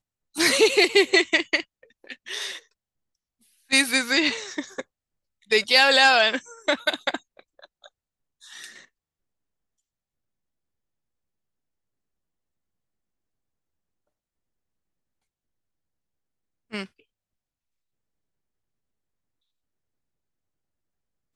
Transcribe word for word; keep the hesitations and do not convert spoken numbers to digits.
Sí, sí, sí. ¿De qué hablaban? Mm.